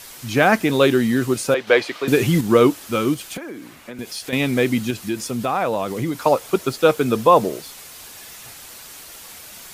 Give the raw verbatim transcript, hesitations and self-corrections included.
Jack in later years would say basically that he wrote those too, and that Stan maybe just did some dialogue. He would call it put the stuff in the bubbles.